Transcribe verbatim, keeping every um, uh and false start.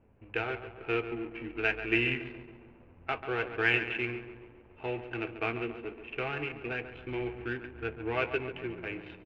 Dark purple and black leaves, upright branching, holds an abundance of shiny black small fruit that ripen to a